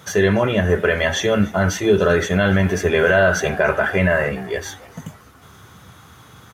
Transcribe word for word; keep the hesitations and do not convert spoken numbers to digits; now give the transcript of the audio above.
Las ceremonias de premiación han sido tradicionalmente celebradas en Cartagena de Indias.